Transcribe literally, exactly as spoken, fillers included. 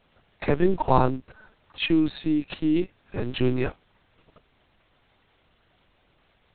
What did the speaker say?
Kevin Kwan, Chew See Kee, and Junior